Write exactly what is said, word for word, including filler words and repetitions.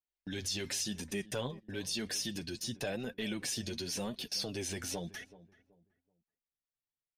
Le dioxyde d'étain, le dioxyde de titane et l'oxyde de zinc sont des exemples.